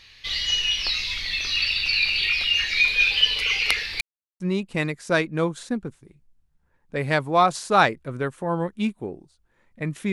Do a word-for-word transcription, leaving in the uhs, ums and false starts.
Destiny can excite no sympathy. They have lost sight of their former equals and feel